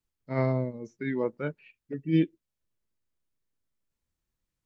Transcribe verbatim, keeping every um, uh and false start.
हाँ सही बात है क्योंकि